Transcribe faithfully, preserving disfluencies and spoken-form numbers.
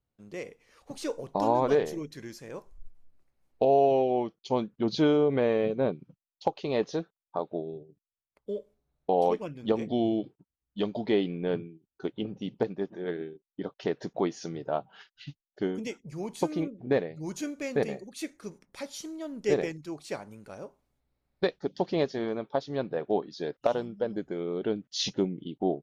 근데 혹시 어떤 아, 음악 네. 주로 들으세요? 어, 전 요즘에는 터킹 헤즈 하고 어? 어, 들어봤는데? 영국 영국에 있는 그 인디 밴드들 이렇게 듣고 있습니다. 그 근데 터킹 요즘 네네 요즘 밴드인 네네 거 혹시 그 팔십 년대 네네 밴드 혹시 아닌가요? 네, 그 토킹 헤즈는 팔십 년대고 이제 다른 아, 밴드들은 지금이고